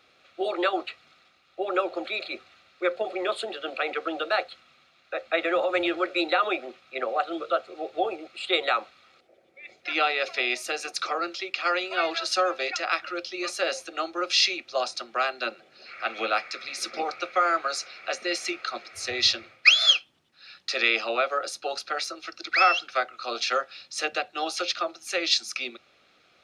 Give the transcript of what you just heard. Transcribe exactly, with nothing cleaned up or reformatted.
worn out, worn out completely. We're pumping nuts into them trying to bring them back. I, I don't know how many of them would be in lamb even, you know, wasn't that won't stay in lamb. The I F A says it's currently carrying out a survey to accurately assess the number of sheep lost in Brandon and will actively support the farmers as they seek compensation. Today, however, a spokesperson for the Department of Agriculture said that no such compensation scheme